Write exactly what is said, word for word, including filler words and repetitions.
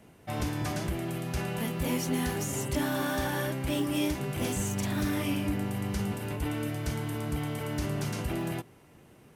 But there's no stopping it this time.